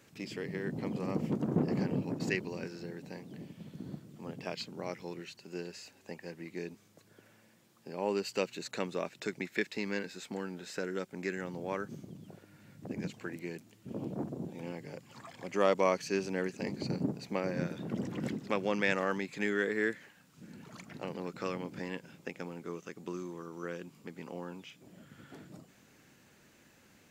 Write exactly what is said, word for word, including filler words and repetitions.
piece right here, it comes off. It kind of stabilizes everything. I'm going to attach some rod holders to this. I think that'd be good. And all this stuff just comes off. It took me fifteen minutes this morning to set it up and get it on the water. I think that's pretty good. You know, I got my dry boxes and everything. So it's my uh, it's my one-man army canoe right here. I don't know what color I'm gonna paint it. I think I'm gonna go with like a blue or a red, maybe an orange.